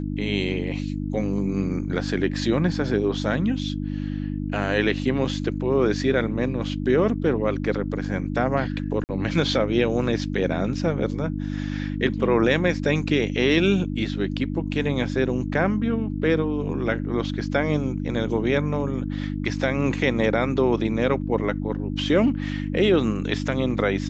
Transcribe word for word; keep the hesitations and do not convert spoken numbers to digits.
eh, con las elecciones hace dos años. Uh, elegimos, te puedo decir, al menos peor, pero al que representaba que por lo menos había una esperanza, ¿verdad? El problema está en que él y su equipo quieren hacer un cambio, pero la, los que están en, en el gobierno, que están generando dinero por la corrupción, ellos están enraizados